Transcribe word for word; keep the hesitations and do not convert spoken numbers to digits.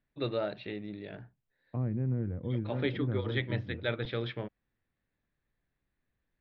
Bu da da şey değil ya. Aynen öyle. O yüzden Kafayı çok biraz daha yoracak keyifli. mesleklerde çalışmam.